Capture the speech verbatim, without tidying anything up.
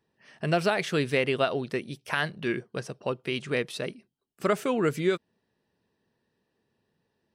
And there's actually very little that you can't do with a Podpage website. For a full review of